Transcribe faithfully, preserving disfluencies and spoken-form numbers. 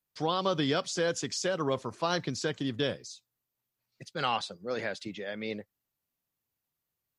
drama, the upsets, et cetera, for five consecutive days. It's been awesome. Really has, T J. I mean,